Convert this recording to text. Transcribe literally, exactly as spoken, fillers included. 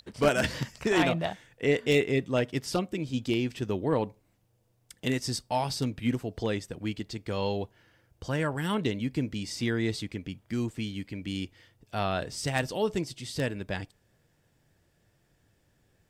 but uh, you know, it, it, it like it's something he gave to the world, and it's this awesome, beautiful place that we get to go play around in. You can be serious, you can be goofy, you can be uh, sad. It's all the things that you said in the back.